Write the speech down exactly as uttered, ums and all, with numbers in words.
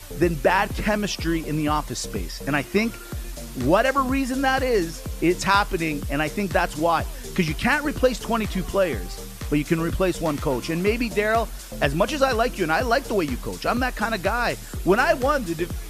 than bad chemistry in the office space. And I think whatever reason that is, it's happening. And I think that's why. Because you can't replace twenty-two players, but you can replace one coach. And maybe, Daryl, as much as I like you, and I like the way you coach, I'm that kind of guy. When I won the